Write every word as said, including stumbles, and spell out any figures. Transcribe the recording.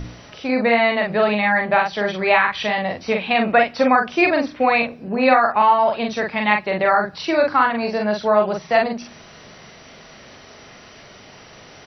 Cuban billionaire investors' reaction to him. But to Mark Cuban's point, we are all interconnected. There are two economies in this world with seventeen